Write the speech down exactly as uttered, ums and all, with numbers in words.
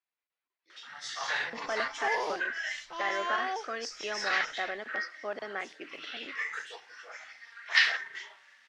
مخالفت کنید، در رو بحث کنید یا مؤدبانه پاسخ منفی بدهید.